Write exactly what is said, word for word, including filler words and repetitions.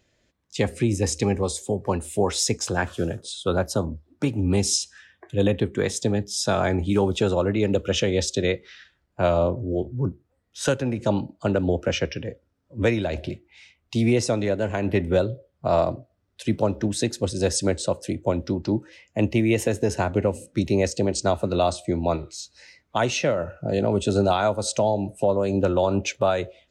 Jefferies' estimate was four point four six lakh units. So that's a big miss relative to estimates. Uh, and Hero, which was already under pressure yesterday, uh, w- would certainly come under more pressure today. Very likely. T V S, on the other hand, did well. Uh, three point two six versus estimates of three point two two. And T V S has this habit of beating estimates now for the last few months. iShare, uh, you know, which is in the eye of a storm following the launch by